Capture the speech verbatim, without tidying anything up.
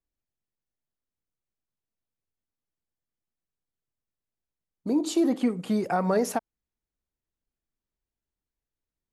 Mentira que, que a mãe